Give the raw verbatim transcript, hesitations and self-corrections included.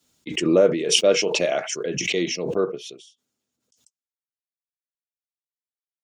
to levy a special tax for educational purposes.